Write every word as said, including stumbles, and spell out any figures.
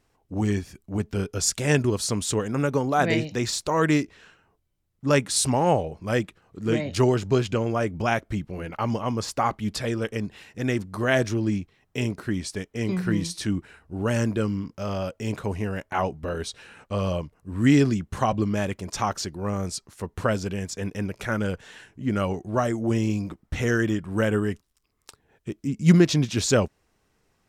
with with the, a scandal of some sort. And I'm not gonna lie, right. they they started like small, like like right. George Bush don't like black people, and I'm I'm gonna stop you, Taylor, and and they've gradually increased and increased mm-hmm. to random uh, incoherent outbursts, um, really problematic and toxic runs for presidents, and and the kind of you know right wing parroted rhetoric. You mentioned it yourself.